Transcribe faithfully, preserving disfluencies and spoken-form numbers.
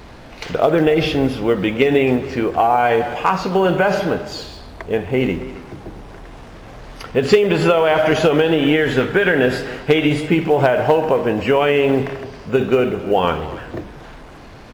The other nations were beginning to eye possible investments in Haiti. It seemed as though after so many years of bitterness, Haiti's people had hope of enjoying the good wine.